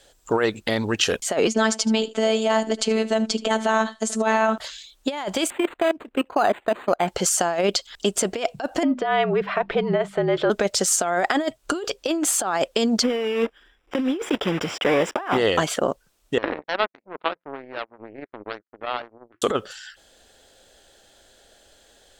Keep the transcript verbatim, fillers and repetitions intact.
Greg and Richard. So it was nice to meet the uh, the two of them together as well. Yeah, this is going to be quite a special episode. It's a bit up and down with happiness and a little bit of sorrow, and a good insight into the music industry as well, yeah. I thought. Yeah, and I think hopefully uh, when we hear from Greg today, we'll sort of